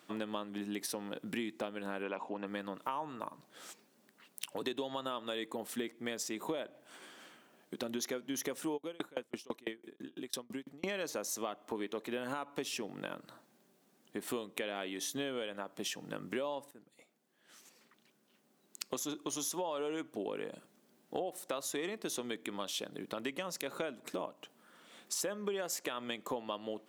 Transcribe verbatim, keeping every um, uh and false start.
när man vill liksom bryta med den här relationen med någon annan. Och det är då man hamnar i konflikt med sig själv. Utan du ska, du ska fråga dig själv först, okej, liksom bryt ner det så här svart på vitt. Okej, den här personen, hur funkar det här just nu? Är den här personen bra för mig? Och så, och så svarar du på det. Och ofta så är det inte så mycket man känner, utan det är ganska självklart. Sen börjar skammen komma mot